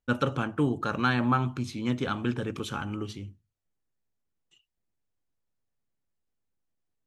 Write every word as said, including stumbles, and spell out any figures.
nggak terbantu karena emang bijinya diambil dari perusahaan lu sih.